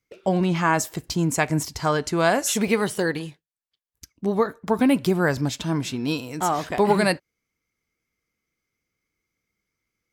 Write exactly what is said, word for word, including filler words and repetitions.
only has fifteen seconds to tell it to us. Should we give her thirty? Well, we're we're going to give her as much time as she needs. Oh, okay. But we're going to